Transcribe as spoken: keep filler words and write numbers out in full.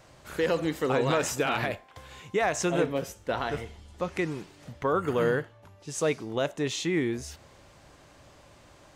Failed me for the I last must die. Time. Yeah, so the, I must die. the fucking burglar just like left his shoes.